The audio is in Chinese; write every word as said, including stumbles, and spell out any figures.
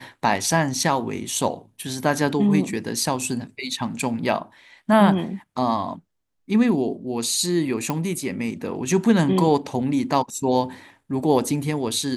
百善孝为首，就是大家都会嗯觉得孝顺的非常重要。那嗯呃，因为我我是有兄弟姐妹的，我就不能嗯够同理到说，如果今天我是